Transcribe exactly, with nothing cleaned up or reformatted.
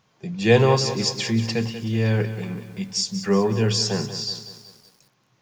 The genus is treated here in its broader sense.